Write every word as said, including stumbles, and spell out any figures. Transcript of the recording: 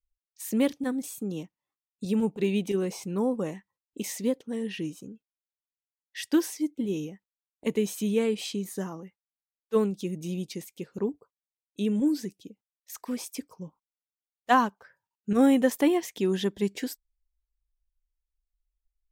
В смертном сне ему привиделась новая и светлая жизнь. Что светлее этой сияющей залы, тонких девических рук и музыки сквозь стекло? Так, но и Достоевский уже предчувствовал.